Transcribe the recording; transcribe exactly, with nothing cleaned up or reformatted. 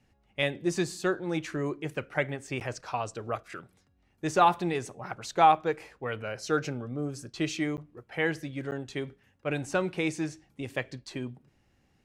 And this is certainly true if the pregnancy has caused a rupture. This often is laparoscopic, where the surgeon removes the tissue, repairs the uterine tube, but in some cases, the affected tube